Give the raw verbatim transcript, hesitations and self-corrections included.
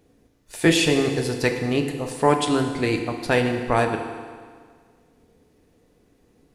Phishing is a technique of fraudulently obtaining private